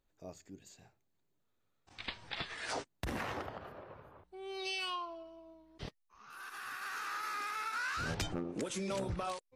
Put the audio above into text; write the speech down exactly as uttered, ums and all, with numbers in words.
Az gürsel. What you know about